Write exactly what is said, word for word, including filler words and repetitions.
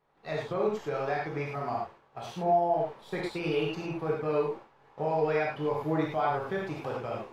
As boats go, that could be from a, a small sixteen, eighteen foot boat all the way up to a forty-five or fifty foot boat.